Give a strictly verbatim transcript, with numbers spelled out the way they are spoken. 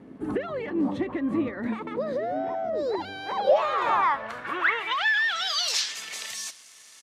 Zillion chickens here. Woohoo! Yeah!